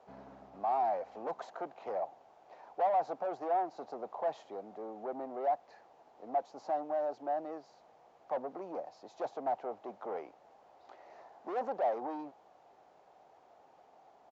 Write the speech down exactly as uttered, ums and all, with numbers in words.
My, if looks could kill. Well, I suppose the answer to the question, do women react in much the same way as men, is probably yes. It's just a matter of degree. The other day we